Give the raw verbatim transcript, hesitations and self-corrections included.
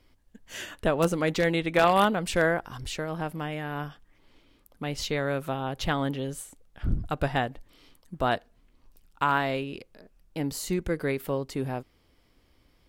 that wasn't my journey to go on. I'm sure, I'm sure I'll have my, uh, my share of, uh, challenges up ahead, but I am super grateful to have